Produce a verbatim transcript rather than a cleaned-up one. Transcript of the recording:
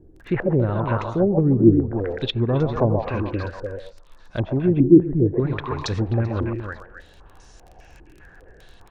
She had now got all the reward that he would ever promised herself, and she really did feel grateful to his memory.